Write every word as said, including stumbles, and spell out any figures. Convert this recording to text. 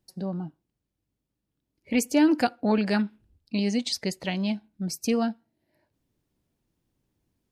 дома. Христианка Ольга в языческой стране мстила